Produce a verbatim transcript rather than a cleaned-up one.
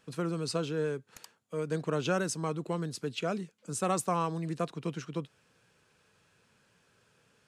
tot felul de mesaje de încurajare, să mai aduc oameni speciali. În seara asta am un invitat cu totul și cu totul